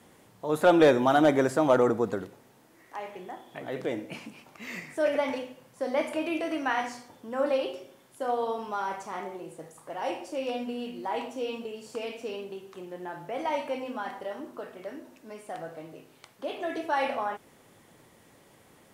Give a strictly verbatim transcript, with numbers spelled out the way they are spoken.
అవసరం లేదు, మనమే గెలుస్తాం, వాడు ఓడిపోతాడు. అయిపోయిందా? అయిపోయింది. సో ఇదండి. So let's get in to the match, no late. So మా ఛానల్ని సబ్స్క్రైబ్ చేయండి, లైక్ చేయండి, షేర్ చేయండి, కింద బెల్ ఐకన్ని మాత్రం కొట్టడం మిస్ అవ్వకండి. Get notified on